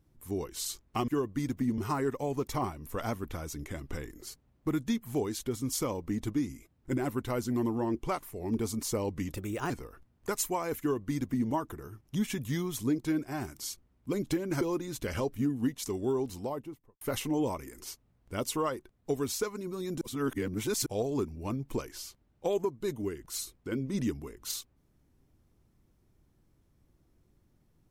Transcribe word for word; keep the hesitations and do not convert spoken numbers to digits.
Voice. I'm you're a B two B hired all the time for advertising campaigns. But a deep voice doesn't sell B two B. And advertising on the wrong platform doesn't sell B two B either. That's why if you're a B two B marketer, you should use LinkedIn ads. LinkedIn has abilities to help you reach the world's largest professional audience. That's right. Over seventy million users all in one place. All the big wigs and medium wigs.